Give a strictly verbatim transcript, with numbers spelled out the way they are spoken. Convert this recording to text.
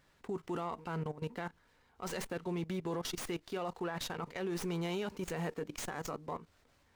Purpura pannonica, az esztergomi bíborosi szék kialakulásának előzményei a tizenhetedik században.